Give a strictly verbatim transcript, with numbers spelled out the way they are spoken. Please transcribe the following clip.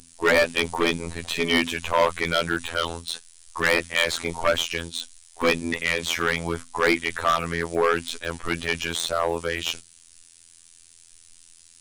Grant and Quentin continued to talk in undertones, Grant asking questions, Quentin answering with great economy of words and prodigious salivation.